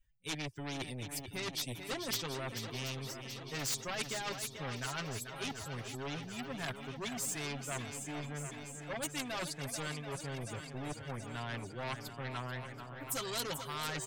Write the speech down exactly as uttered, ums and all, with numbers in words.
eighty-three innings pitched. He finished eleven games. His strikeouts per nine was eight point three. He even had three saves on the season. The only thing that was concerning with him was a three point nine walks per nine. It's a little high